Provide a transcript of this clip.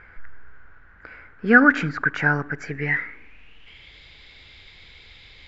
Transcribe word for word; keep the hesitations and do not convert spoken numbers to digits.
Я очень скучала по тебе.